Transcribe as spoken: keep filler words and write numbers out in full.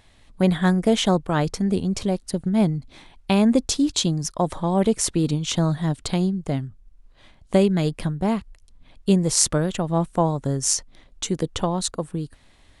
when hunger shall brighten the intellect of men, and the teachings of hard experience shall have tamed them. They may come back, in the spirit of our fathers, to the task of recovery.